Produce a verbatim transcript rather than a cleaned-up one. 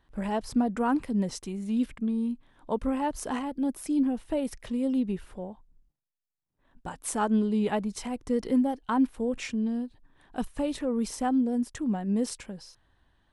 Perhaps my drunkenness deceived me, or perhaps I had not seen her face clearly before. But suddenly I detected in that unfortunate a fatal resemblance to my mistress.